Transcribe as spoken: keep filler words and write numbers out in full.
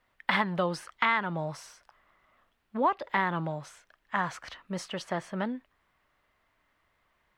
And those animals." "What animals?" asked Mister Sesamon.